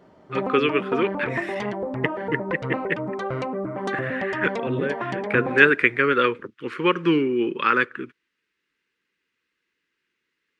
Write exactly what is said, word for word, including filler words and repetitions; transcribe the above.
الخازوق الخازوق والله كان كان جامد قوي. وفي برضو على ك-